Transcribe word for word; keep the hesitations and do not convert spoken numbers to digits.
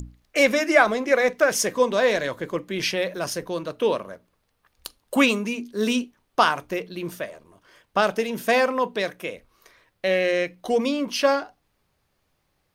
e vediamo in diretta il secondo aereo che colpisce la seconda torre. Quindi lì parte l'inferno. Parte l'inferno perché eh, comincia